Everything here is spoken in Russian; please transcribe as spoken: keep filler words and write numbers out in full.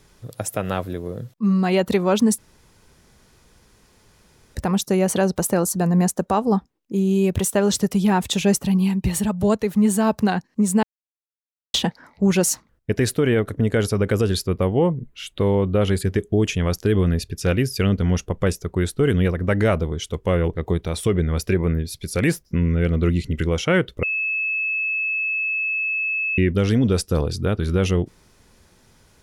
останавливаю? Моя тревожность. Потому что я сразу поставила себя на место Павла и представила, что это я в чужой стране, без работы, внезапно, не знаю, ужас. Эта история, как мне кажется, доказательство того, что даже если ты очень востребованный специалист, все равно ты можешь попасть в такую историю. Но я так догадываюсь, что Павел какой-то особенный востребованный специалист, наверное, других не приглашают. И даже ему досталось, да, то есть даже